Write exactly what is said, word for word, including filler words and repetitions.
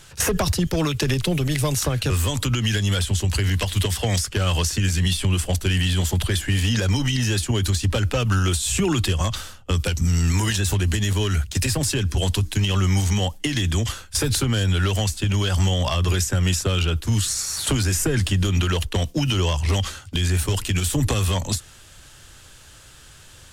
C'est parti pour le Téléthon deux mille vingt-cinq. vingt-deux mille animations sont prévues partout en France, car si les émissions de France Télévisions sont très suivies, la mobilisation est aussi palpable sur le terrain. Euh, mobilisation des bénévoles qui est essentielle pour entretenir le mouvement et les dons. Cette semaine, Laurence Thienot-Herman a adressé un message à tous ceux et celles qui donnent de leur temps ou de leur argent, des efforts qui ne sont pas vains.